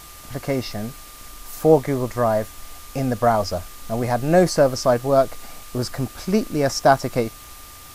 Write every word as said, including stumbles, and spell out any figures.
application for Google Drive in the browser. Now we had no server-side work, it was completely a static